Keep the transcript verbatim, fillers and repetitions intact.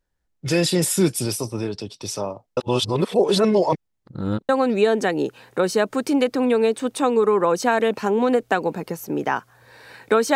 全身スーツで外出るときってさ、너 너는 호전노 김정은 위원장이 러시아 푸틴 대통령의 초청으로 러시아를 방문했다고 밝혔습니다. 러시아